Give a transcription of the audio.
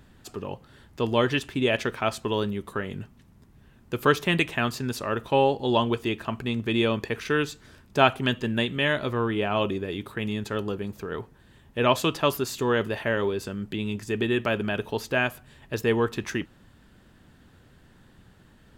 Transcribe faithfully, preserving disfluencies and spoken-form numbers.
Hospital, the largest pediatric hospital in Ukraine. The first-hand accounts in this article, along with the accompanying video and pictures, document the nightmare of a reality that Ukrainians are living through. It also tells the story of the heroism being exhibited by the medical staff as they work to treat